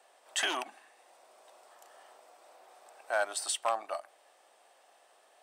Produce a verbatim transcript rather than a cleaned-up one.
tube, that is the sperm duct.